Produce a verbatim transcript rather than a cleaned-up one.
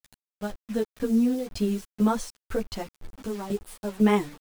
but the communities must protect the rights of man.